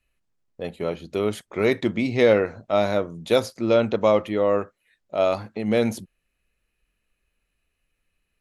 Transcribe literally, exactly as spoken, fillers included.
Thank you, Ashutosh. Great to be here. I have just learned about your uh, immense